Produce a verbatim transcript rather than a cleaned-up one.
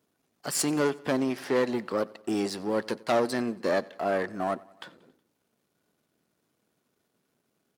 A single penny fairly got is worth a thousand that are not.